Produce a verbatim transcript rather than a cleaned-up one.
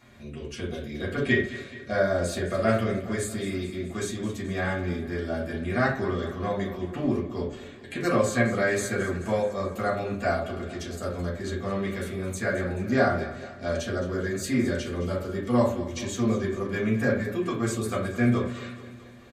C'è da dire, perché eh, si è parlato in questi, in questi ultimi anni della, del miracolo economico turco, che però sembra essere un po' eh, tramontato, perché c'è stata una crisi economica finanziaria mondiale, eh, c'è la guerra in Siria, c'è l'ondata dei profughi, ci sono dei problemi interni, e tutto questo sta mettendo